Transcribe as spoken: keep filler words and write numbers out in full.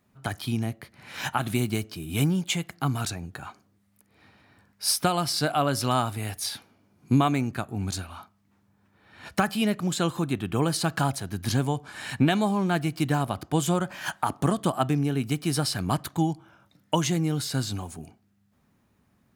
tatínek a dvě děti, Jeníček a Mařenka. Stala se ale zlá věc. Maminka umřela. Tatínek musel chodit do lesa kácet dřevo, nemohl na děti dávat pozor a proto, aby měli děti zase matku, oženil se znovu.